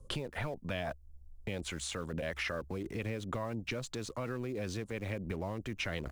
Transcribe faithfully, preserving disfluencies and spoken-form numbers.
"Can't help that," answered Servadac sharply. "It has gone just as utterly as if it had belonged to China."